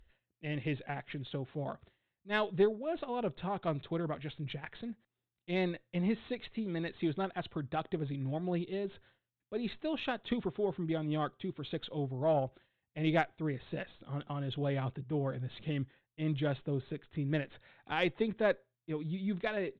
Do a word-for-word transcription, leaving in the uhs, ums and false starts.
and his actions so far. Now, there was a lot of talk on Twitter about Justin Jackson, and in his sixteen minutes, he was not as productive as he normally is, but he still shot two for four from beyond the arc, two for six overall, and he got three assists on, on his way out the door in this game in just those sixteen minutes. I think that you know you, you've got to